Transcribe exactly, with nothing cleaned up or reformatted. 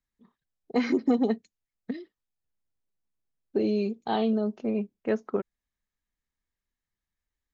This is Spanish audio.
Sí, ay no, qué, qué oscuro.